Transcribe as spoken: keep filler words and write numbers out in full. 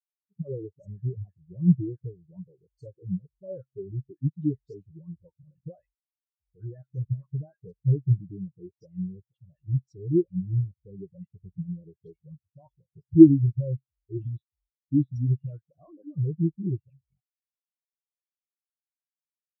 Colorless Energy has one vehicle rumble with set a multiplier of forty for each of your stage one Pokemon in play. thirty actions count for that, so a code can be doing a base damage at at least thirty, and then you want to play your bench to pick many other stage one for software. So two of these in play, there's these use to use character. Oh, no, no, there's use to use character.